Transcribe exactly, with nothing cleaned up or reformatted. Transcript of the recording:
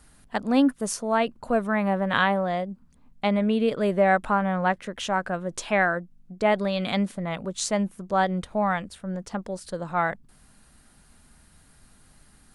At length the slight quivering of an eyelid, and immediately thereupon an electric shock of a terror, deadly and infinite, which sends the blood in torrents from the temples to the heart.